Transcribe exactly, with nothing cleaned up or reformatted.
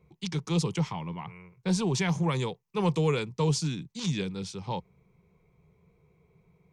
一个歌手就好了嘛。嗯、但是我现在忽然有那么多人都是艺人的时候，